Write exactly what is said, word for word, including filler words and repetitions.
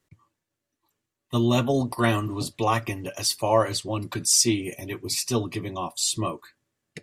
The level ground was blackened as far as one could see, and it was still giving off smoke.